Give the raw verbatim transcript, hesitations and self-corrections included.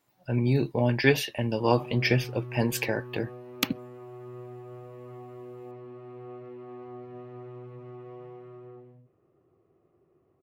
A mute laundress and the love interest of Penn's character.